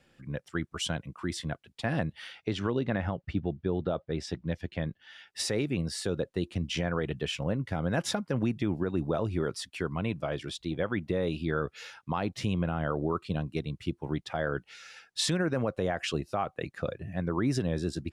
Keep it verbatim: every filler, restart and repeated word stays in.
at three percent increasing up to ten is really going to help people build up a significant savings so that they can generate additional income. And that's something we do really well here at Secure Money Advisors, Steve. Every day here, my team and I are working on getting people retired sooner than what they actually thought they could. And the reason is, is